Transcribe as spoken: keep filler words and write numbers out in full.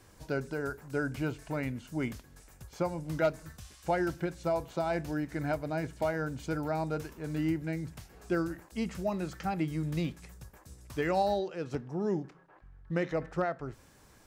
They're, they're, they're just plain sweet. Some of them got fire pits outside where you can have a nice fire and sit around it in the evenings. They're, each one is kind of unique. They all, as a group, make up Trappers.